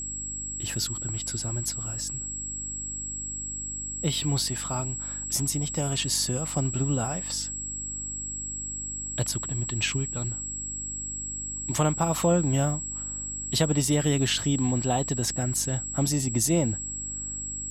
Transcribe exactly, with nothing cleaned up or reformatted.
Ich versuchte mich zusammenzureißen. Ich muss Sie fragen, sind Sie nicht der Regisseur von Blue Lives? Er zuckte mit den Schultern. Von ein paar Folgen, ja. Ich habe die Serie geschrieben und leite das Ganze. Haben Sie sie gesehen?